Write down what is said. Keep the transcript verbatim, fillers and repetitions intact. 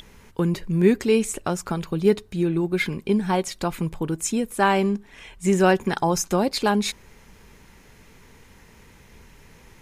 und möglichst aus kontrolliert biologischen Inhaltsstoffen produziert sein. Sie sollten aus Deutschland